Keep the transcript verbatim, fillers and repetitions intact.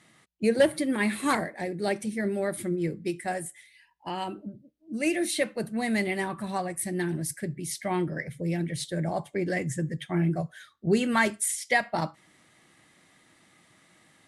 you lifted my heart. I would like to hear more from you, because um, leadership with women in Alcoholics Anonymous could be stronger if we understood all three legs of the triangle. We might step up